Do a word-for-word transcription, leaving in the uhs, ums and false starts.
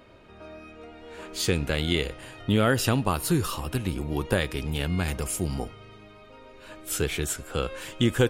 圣诞夜，女儿想把最好的礼物带给年迈的父母。此时此刻，一颗